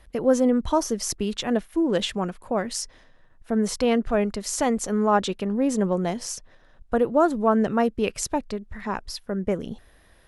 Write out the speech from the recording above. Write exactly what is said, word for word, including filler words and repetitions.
It was an impulsive speech, and a foolish one, of course, from the standpoint of sense and logic and reasonableness, but it was one that might be expected, perhaps, from Billy.